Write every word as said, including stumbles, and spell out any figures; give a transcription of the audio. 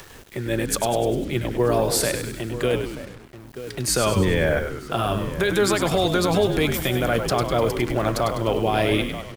and then it's all, you know, we're all set and good. And so, yeah, um, there, there's like a whole, there's a whole big thing that I talk about with people when I'm talking about why